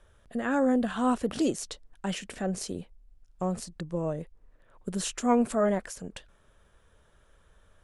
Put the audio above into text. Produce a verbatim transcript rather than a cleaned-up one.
"An hour and a half at least, I should fancy," answered the boy, with a strong foreign accent.